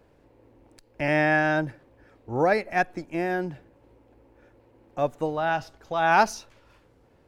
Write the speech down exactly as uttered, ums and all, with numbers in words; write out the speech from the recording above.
And right at the end of the last class,